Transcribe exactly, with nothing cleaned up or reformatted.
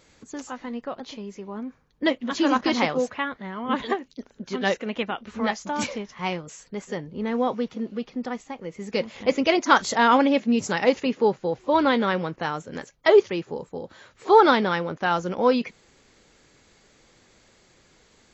I've only got a cheesy one. No, I feel like I should walk out now. I'm no, just going to give up before no, I started. Hales, listen, you know what? We can we can dissect this. This is good. Okay. Listen, get in touch. Uh, I want to hear from you tonight. oh three four four, four nine nine, one thousand. That's oh three four four, four nine nine, one thousand. Or you can